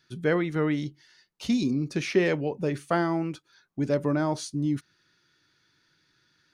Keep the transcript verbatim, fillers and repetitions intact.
very, very keen to share what they found with everyone else, new